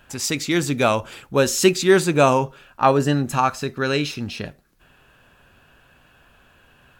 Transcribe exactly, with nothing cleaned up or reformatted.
to six years ago was six years ago, I was in a toxic relationship.